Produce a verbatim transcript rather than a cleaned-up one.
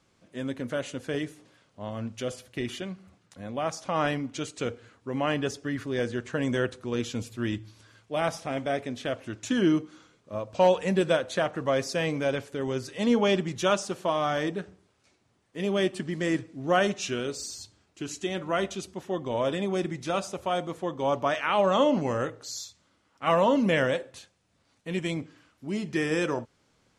in the Confession of Faith on justification. And last time, just to remind us briefly as you're turning there to Galatians three, last time back in chapter two, uh, Paul ended that chapter by saying that if there was any way to be justified, any way to be made righteous, to stand righteous before God, any way to be justified before God by our own works, our own merit, anything we did or